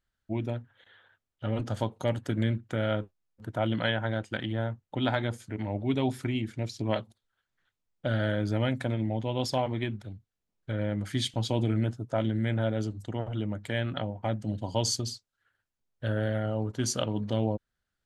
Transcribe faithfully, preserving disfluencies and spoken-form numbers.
موجودة. لو انت فكرت ان انت تتعلم اي حاجة هتلاقيها، كل حاجة فري موجودة وفري في نفس الوقت. آه زمان كان الموضوع ده صعب جدا. آه مفيش مصادر ان انت تتعلم منها، لازم تروح لمكان او حد متخصص آه وتسأل وتدور.